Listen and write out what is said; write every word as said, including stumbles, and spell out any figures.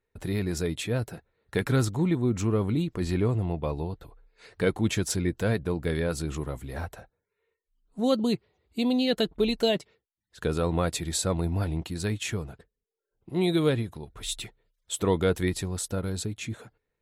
Смотрели зайчата, как разгуливают журавли по зеленому болоту, как учатся летать долговязые журавлята. «Вот бы и мне так полетать», — сказал матери самый маленький зайчонок. «Не говори глупости», — строго ответила старая зайчиха.